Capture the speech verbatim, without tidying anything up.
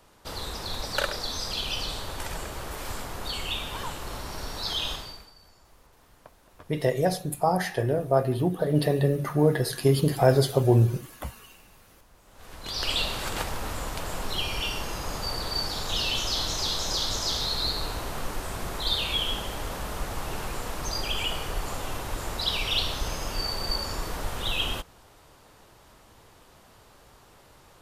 Mit der ersten Pfarrstelle war die Superintendentur des Kirchenkreises verbunden.